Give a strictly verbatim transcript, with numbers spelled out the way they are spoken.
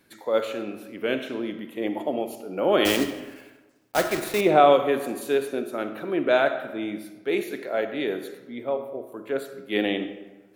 These questions eventually became almost annoying. I could see how his insistence on coming back to these basic ideas could be helpful for just beginning